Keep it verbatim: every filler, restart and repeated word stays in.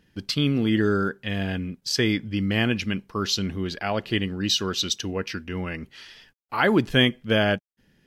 the team leader and, say, the management person who is allocating resources to what you're doing, I would think that